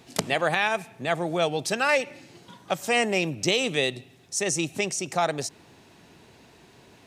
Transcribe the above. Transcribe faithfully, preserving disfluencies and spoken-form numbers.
Never have, never will. Well, tonight, a fan named David says he thinks he caught a mistake.